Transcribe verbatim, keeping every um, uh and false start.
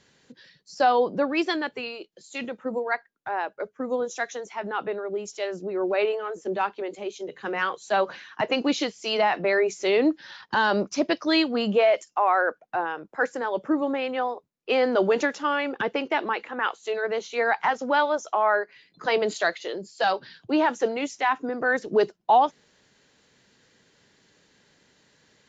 So the reason that the student approval rec uh, approval instructions have not been released yet is we were waiting on some documentation to come out. So I think we should see that very soon. Um, typically, we get our um, personnel approval manual in the winter time. I think that might come out sooner this year, as well as our claim instructions. So we have some new staff members with all